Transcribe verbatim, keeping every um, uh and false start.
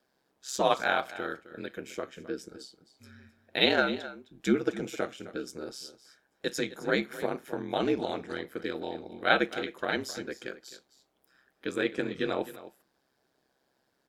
sought after in the construction business. And due to the construction business, it's a great front for money laundering for the Alone Eradicate crime syndicates. Because they can, you know,